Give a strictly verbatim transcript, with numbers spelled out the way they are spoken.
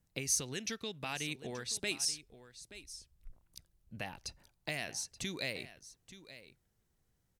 A cylindrical body, cylindrical or, space. body or space. That. As. That. To a. As. To a.